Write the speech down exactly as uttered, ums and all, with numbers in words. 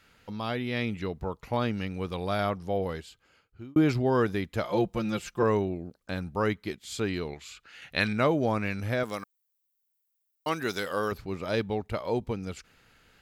a mighty angel proclaiming with a loud voice, "Who is worthy to open the scroll and break its seals?" And no one in heaven or under the earth was able to open the scroll